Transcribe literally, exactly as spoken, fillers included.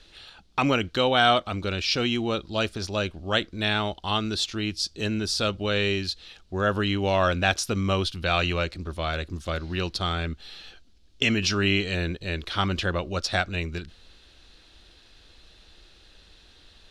I'm going to go out. I'm going to show you what life is like right now on the streets, in the subways, wherever you are. And that's the most value I can provide. I can provide real-time imagery and, and commentary about what's happening. That